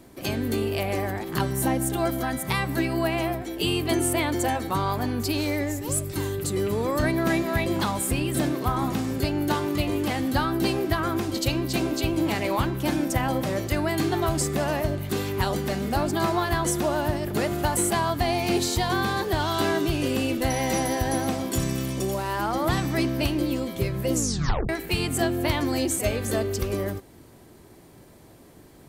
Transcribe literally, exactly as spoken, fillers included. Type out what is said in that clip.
In the air, outside storefronts everywhere, even Santa volunteers to ring, ring, ring all season long. Ding dong ding and dong ding dong, ching ching ching. Anyone can tell they're doing the most good, helping those no one else would with the Salvation Army bill. Well, everything you give this year feeds a family, saves a tear.